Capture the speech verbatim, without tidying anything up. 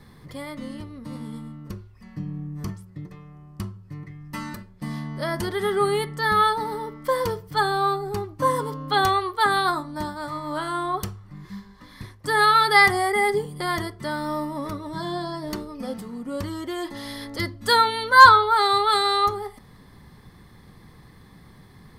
Candyman. Da da da da da ba ba ba ba ba ba ba. Da da da da da da da. Da do do do do do do.